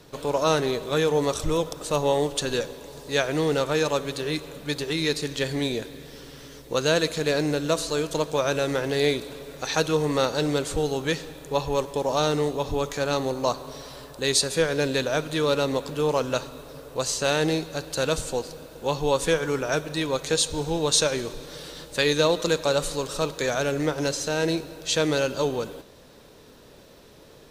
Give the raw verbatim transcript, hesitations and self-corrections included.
القرآن غير مخلوق فهو مبتدع، يعنون غير بدعي بدعية الجهمية، وذلك لأن اللفظ يطلق على معنيين، أحدهما الملفوظ به وهو القرآن وهو كلام الله ليس فعلا للعبد ولا مقدورا له، والثاني التلفظ وهو فعل العبد وكسبه وسعيه، فإذا أطلق لفظ الخلق على المعنى الثاني شمل الأول.